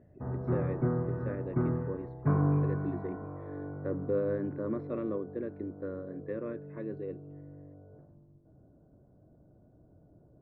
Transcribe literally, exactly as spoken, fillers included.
بتساعد بتساعد أكيد كويس في الحاجات اللي زي دي. طب آه، أنت مثلًا لو قُلت لك أنت أنت إيه رأيك في حاجة زي ال